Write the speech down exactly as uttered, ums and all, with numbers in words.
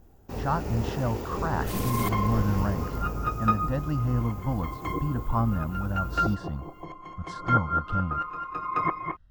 Shot and shell crashed into the northern ranks, and the deadly hail of bullets beat upon them without ceasing. But still they came.